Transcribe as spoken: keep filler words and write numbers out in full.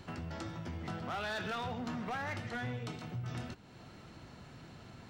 by that long black train.